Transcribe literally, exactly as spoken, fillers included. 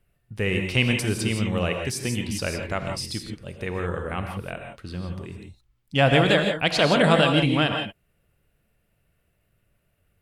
they came into the team and were like, this thing you decided without me is stupid. Like they were around for that, presumably. Yeah, they were there. Actually, I wonder how that meeting went.